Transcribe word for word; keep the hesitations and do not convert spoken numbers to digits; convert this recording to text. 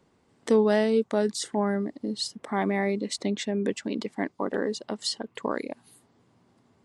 The way buds form is the primary distinction between different orders of Suctoria.